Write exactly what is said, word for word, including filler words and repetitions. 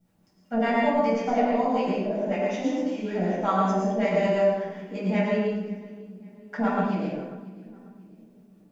But I hope, despite all the imperfections, you have found pleasure in having come here.